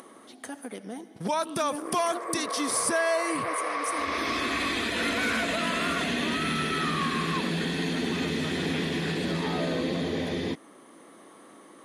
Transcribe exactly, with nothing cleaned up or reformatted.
She covered it, man. What the fuck did you say? That's what I'm saying.